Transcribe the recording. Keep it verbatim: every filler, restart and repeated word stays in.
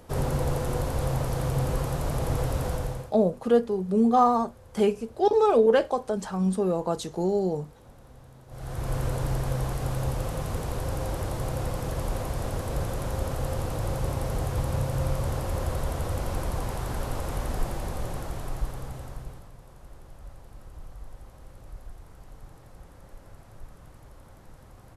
어, 그래도 뭔가 되게 꿈을 오래 꿨던 장소여가지고,